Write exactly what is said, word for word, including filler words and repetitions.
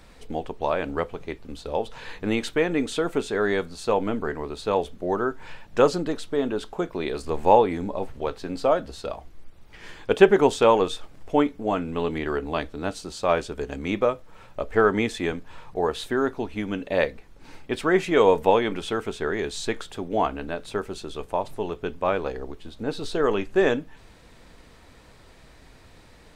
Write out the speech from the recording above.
multiply and replicate themselves, and the expanding surface area of the cell membrane, or the cell's border, doesn't expand as quickly as the volume of what's inside the cell. A typical cell is zero point one millimeter in length, and that's the size of an amoeba, a paramecium, or a spherical human egg. Its ratio of volume to surface area is six to one, and that surface is a phospholipid bilayer, which is necessarily thin